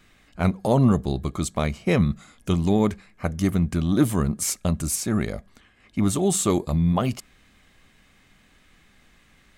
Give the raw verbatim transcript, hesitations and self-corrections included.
and honourable, because by him the Lord had given deliverance unto Syria. He was also a mighty